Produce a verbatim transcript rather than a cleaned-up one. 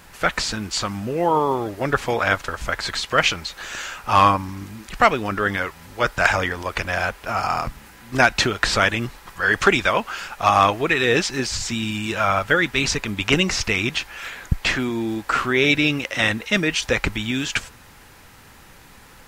effects and some more wonderful After Effects expressions. Um, you're probably wondering uh, what the hell you're looking at. Uh, not too exciting. Very pretty, though. Uh, what it is is the uh, very basic and beginning stage to creating an image that could be used